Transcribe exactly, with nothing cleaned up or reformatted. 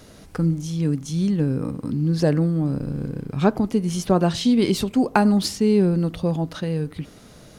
Comme dit Odile, nous allons raconter des histoires d'archives et surtout annoncer notre rentrée culturelle.